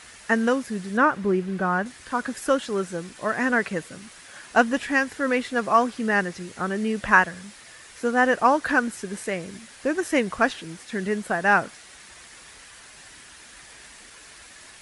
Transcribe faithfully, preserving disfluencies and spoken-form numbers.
And those who do not believe in God talk of socialism or anarchism, of the transformation of all humanity on a new pattern, so that it all comes to the same. They're the same questions turned inside out.